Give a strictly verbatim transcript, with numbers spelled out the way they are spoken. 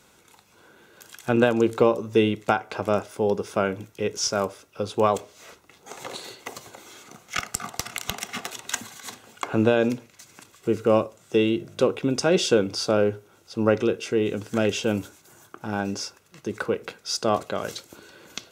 And then we've got the back cover for the phone itself as well. And then we've got the documentation, so some regulatory information and the quick start guide.